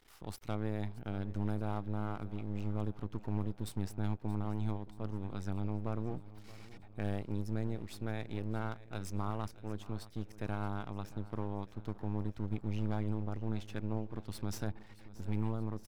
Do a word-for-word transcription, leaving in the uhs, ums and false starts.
v Ostravě donedávna využívali pro tu komoditu směsného komunálního odpadu zelenou barvu. Nicméně už jsme jedna z mála společností, která vlastně pro tuto komoditu využívá jinou barvu než černou, proto jsme se v minulém roce